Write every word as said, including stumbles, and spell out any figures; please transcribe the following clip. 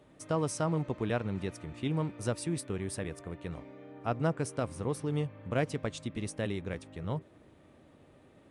стала самым популярным детским фильмом за всю историю советского кино. Однако, став взрослыми, братья почти перестали играть в кино